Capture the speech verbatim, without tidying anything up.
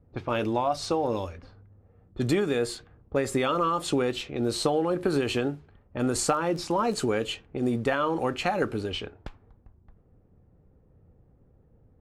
to find lost solenoids. To do this, place the on-off switch in the solenoid position and the side slide switch in the down or chatter position.